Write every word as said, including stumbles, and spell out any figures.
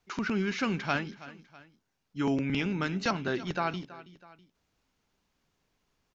出生于盛产有名门将的意大利。